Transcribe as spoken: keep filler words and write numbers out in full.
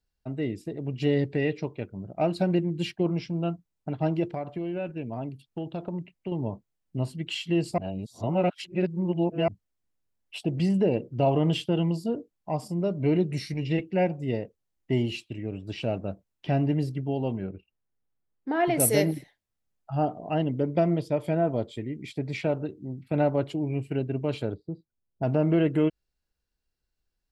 değilse e, bu C H P'ye çok yakındır. Abi sen benim dış görünüşümden hani hangi partiye oy verdiğimi, hangi futbol takımı tuttuğumu, nasıl bir kişiliğe sahip yani insanlar araştırdığında doğru ya. İşte biz de davranışlarımızı aslında böyle düşünecekler diye değiştiriyoruz dışarıda. Kendimiz gibi olamıyoruz. Mesela ben Maalesef. ha aynı ben, ben mesela Fenerbahçeliyim. İşte dışarıda Fenerbahçe uzun süredir başarısız. Ha, ben böyle